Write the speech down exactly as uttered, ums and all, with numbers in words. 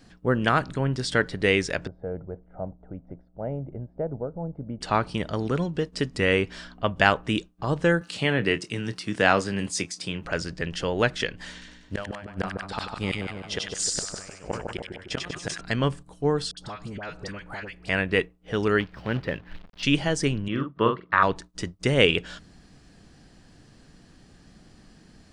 We're not going to start today's episode with Trump Tweets Explained. Instead, we're going to be talking a little bit today about the other candidate in the two thousand sixteen presidential election. No, I'm not talking just or Gary Johnson. I'm of course talking about Democratic candidate Hillary Clinton. She has a new book out today.